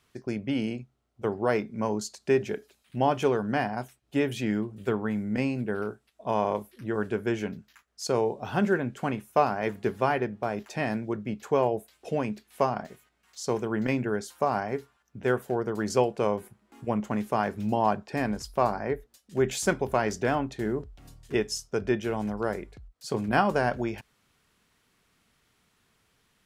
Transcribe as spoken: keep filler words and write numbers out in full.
basically be the rightmost digit. Modular math gives you the remainder of your division. So one hundred twenty-five divided by ten would be twelve point five. So the remainder is five. Therefore, the result of one hundred twenty-five mod ten is five, which simplifies down to it's the digit on the right. So now that we